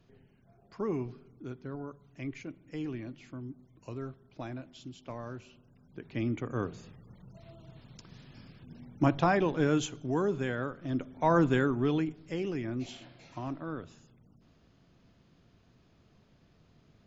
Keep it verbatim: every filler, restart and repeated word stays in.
prove that there were ancient aliens from other planets and stars that came to Earth. My title is, Were There and Are There Really Aliens on Earth?